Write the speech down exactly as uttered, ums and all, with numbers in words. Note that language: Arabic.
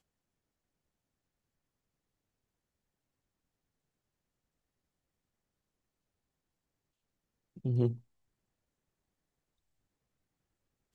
مهم.